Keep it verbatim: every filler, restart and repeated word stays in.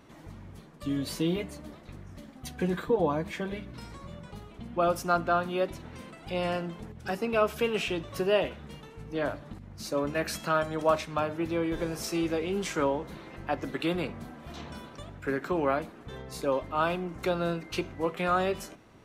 Do you see it? It's pretty cool actually. Well, it's not done yet, and I think I'll finish it today. Yeah, so next time you watch my video, you're gonna see the intro at the beginning. Pretty cool, right? So I'm gonna keep working on it,